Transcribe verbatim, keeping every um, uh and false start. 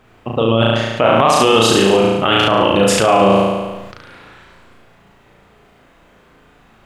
dabei. Was würdest du dir holen? Eine Klamotten jetzt gerade.